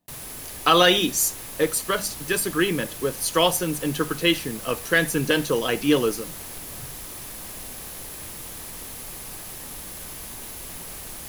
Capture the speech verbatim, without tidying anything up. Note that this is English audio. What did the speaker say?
Allais expressed disagreement with Strawson's interpretation of transcendental idealism.